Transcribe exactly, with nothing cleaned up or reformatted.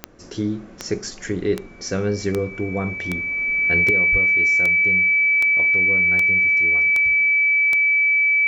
T six three eight seven zero two one P and date of birth is seventeen October nineteen fifty one.